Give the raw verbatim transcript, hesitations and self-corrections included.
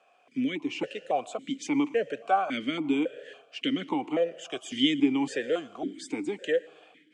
Moi, j'étais choqué contre ça. Puis ça m'a pris un peu de temps avant de justement comprendre ce que tu viens d'énoncer là, Hugo. C'est-à-dire que